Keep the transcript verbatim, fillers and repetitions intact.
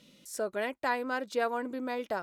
सगळें टायमार जेवण बी मेळटा.